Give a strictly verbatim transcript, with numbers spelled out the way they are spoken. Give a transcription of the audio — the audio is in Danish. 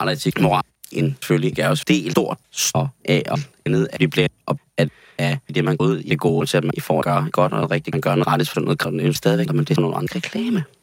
etik moral en selvfølgelig er også del stort så af og andet at vi bliver op at af det man går ud i gode til at man i får gøre godt og rigtig kan gøre en rettighedsforstået noget, stadigvæk, men det er nogle andre reklame.